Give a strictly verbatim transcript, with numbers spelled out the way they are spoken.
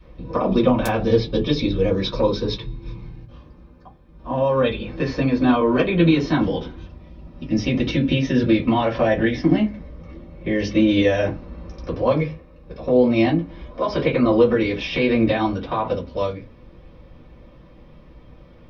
You probably don't have this, but just use whatever's closest. Alrighty, this thing is now ready to be assembled. You can see the two pieces we've modified recently. Here's the, uh, the plug with the hole in the end. I've also taken the liberty of shaving down the top of the plug